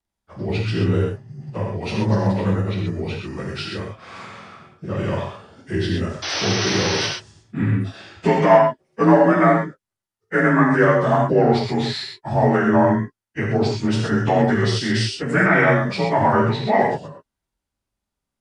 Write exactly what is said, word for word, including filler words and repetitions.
vuosiksi, ellei, tai voisi sanoa varmaan todennäköisesti vuosikymmeniksi, ja, ja, ja ei siinä otteja olisi. Mm. Tota, no mennään enemmän vielä tähän puolustushallinnon ja puolustusministerin tontille, siis Venäjän sotaharjoitus Valko-Venäjällä.